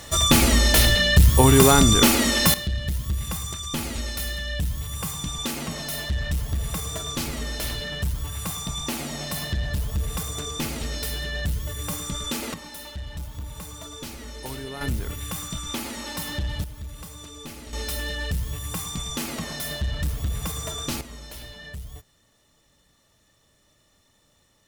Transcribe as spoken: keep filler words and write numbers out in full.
Oleander. Oleander.